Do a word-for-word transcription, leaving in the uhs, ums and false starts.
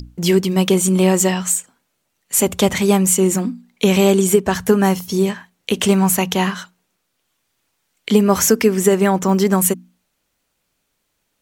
duo du magazine Les Others. Cette quatrième saison est réalisée par Thomas Fir et Clément Saccard. Les morceaux que vous avez entendus dans cette